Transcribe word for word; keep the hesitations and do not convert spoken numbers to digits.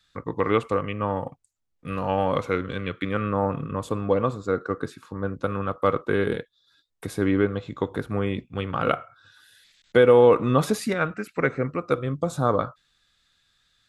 narcocorridos para mí no, no, o sea, en mi opinión no, no son buenos, o sea, creo que sí fomentan una parte que se vive en México que es muy, muy mala. Pero no sé si antes, por ejemplo, también pasaba.